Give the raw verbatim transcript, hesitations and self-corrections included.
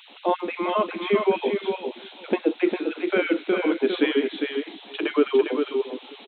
on the Mark Jewels. I think the, this is the third film in the series to do with the